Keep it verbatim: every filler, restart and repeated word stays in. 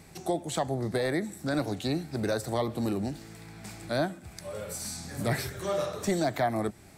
Κόκκους από πιπέρι. Δεν έχω εκεί. Δεν πειράζει, θα βγάλω από το μήλο μου. Ε. Ωραία. Τι να κάνω, ρε.